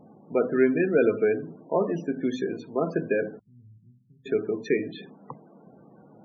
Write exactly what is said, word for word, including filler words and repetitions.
But to remain relevant, all institutions must adapt to social change.